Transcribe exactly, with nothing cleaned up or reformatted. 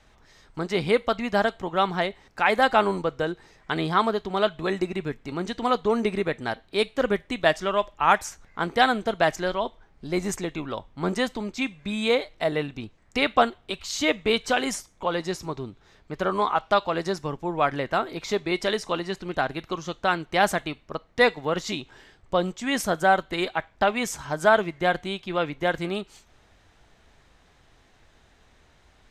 म्हणजे हे पदवीधारक प्रोग्राम आहे कायदा कानूनबद्दल आणि ह्यामध्ये तुम्हाला ड्युअल डिग्री भेटते, म्हणजे तुम्हाला दोन डिग्री भेटणार. एक तर भेटती बॅचलर ऑफ आर्ट्स आणि त्यानंतर बॅचलर ऑफ लेजिस्लेटिव्ह लॉ म्हणजेच तुमची B A L L B, ते पण एकशे बेचाळीस कॉलेजेसमधून. मित्रांनो आत्ता कॉलेजेस भरपूर वाढले आहेत. एकशे बेचाळीस कॉलेजेस तुम्ही टार्गेट करू शकता आणि त्यासाठी प्रत्येक वर्षी पंचवीस हजार ते अठ्ठावीस हजार विद्यार्थी किंवा विद्यार्थिनी